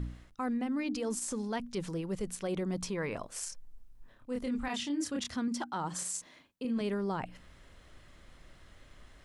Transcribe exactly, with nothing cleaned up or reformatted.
Our memory deals selectively with its later materials, with impressions which come to us in later life.